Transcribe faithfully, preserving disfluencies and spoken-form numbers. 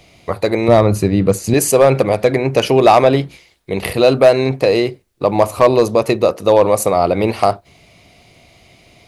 محتاج ان انا اعمل سي في، بس لسه بقى انت محتاج ان انت شغل عملي، من خلال بقى ان انت ايه لما تخلص بقى تبدأ تدور مثلا على منحة.